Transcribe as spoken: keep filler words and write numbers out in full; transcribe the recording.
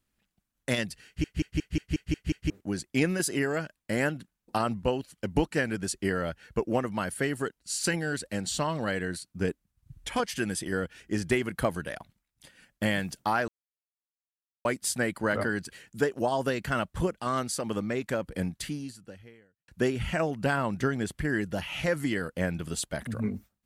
And he, he, he, he, he, he was in this era and on both a bookend of this era, but one of my favorite singers and songwriters that touched in this era is David Coverdale. And I Whitesnake Records, they, while they kind of put on some of the makeup and teased the hair, they held down during this period the heavier end of the spectrum. Mm-hmm.